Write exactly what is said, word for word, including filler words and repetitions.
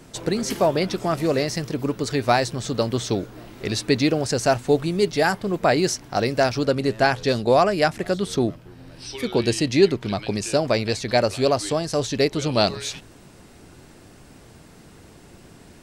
Principalmente com a violência entre grupos rivais no Sudão do Sul. Eles pediram um cessar-fogo imediato no país, além da ajuda militar de Angola e África do Sul. Ficou decidido que uma comissão vai investigar as violações aos direitos humanos.